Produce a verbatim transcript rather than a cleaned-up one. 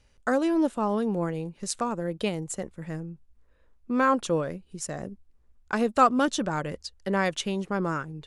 Early on the following morning, his father again sent for him. "Mountjoy," he said, "I have thought much about it, and I have changed my mind.